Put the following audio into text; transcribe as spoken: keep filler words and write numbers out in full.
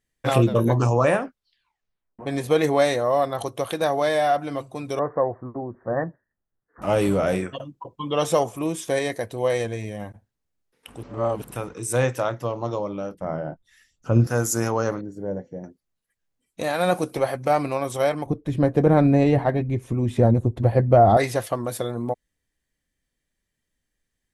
اخر اه ده البرمجة هواية. بالنسبه لي هوايه. اه انا كنت واخدها هوايه قبل ما تكون دراسه وفلوس، فاهم؟ ايوه ايوه. قبل ما تكون دراسه وفلوس، فهي كانت هوايه ليا يعني. كنت اه بت... ازاي اتعلمت برمجة ولا تع... خليتها ازاي هواية بالنسبة لك يعني؟ يعني انا كنت بحبها من وانا صغير، ما كنتش معتبرها ان هي حاجه تجيب فلوس. يعني كنت بحب عايز افهم مثلا